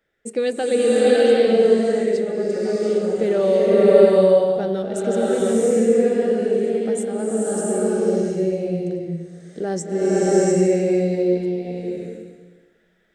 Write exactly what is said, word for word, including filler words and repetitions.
Es que me estás leyendo que es una patrona, pero cuando es que siempre pasaba con las de las de